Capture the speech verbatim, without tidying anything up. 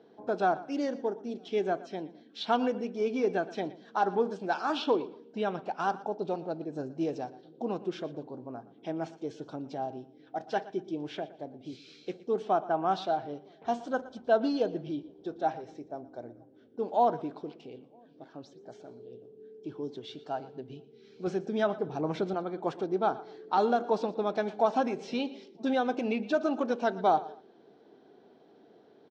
অত্যাচার, তীরের পর তীর খেয়ে যাচ্ছেন, সামনের দিকে এগিয়ে যাচ্ছেন আর বলতেছেন যে আসই তুই আমাকে আর কত যন্ত্রণা দিতে চাস দিয়ে যা, কোনো তুশব্দ করবো না। হে মাসকে সুখান জারি और चक्के की मुशक्कत भी एक तुरफा तमाशा है, हसरत की तबीयत भी जो चाहे सितम कर लो, तुम और भी खुल खेलो और हमसे कसम ले लो कि हो जो शिकायत भी। বলছে তুমি আমাকে ভালোবাসার জন্য আমাকে কষ্ট দিবা, আল্লাহর কসম তোমাকে আমি কথা দিচ্ছি তুমি আমাকে নির্যাতন করতে থাকবা,